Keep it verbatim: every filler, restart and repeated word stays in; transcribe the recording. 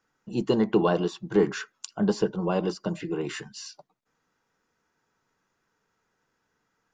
Ethernet to wireless bridge under certain wireless configurations.